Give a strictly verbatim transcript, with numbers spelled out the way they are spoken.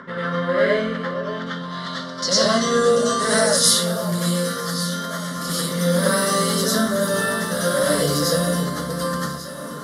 Tell you that you need, keep your eyes on the horizon.